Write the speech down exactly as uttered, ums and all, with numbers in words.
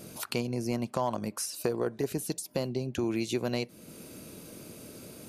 Keynesian economics favored deficit spending to rejuvenate